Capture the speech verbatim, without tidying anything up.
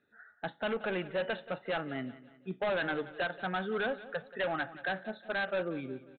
Està localitzat espacialment, i poden adoptar-se mesures que es creuen eficaces per a reduir-ho.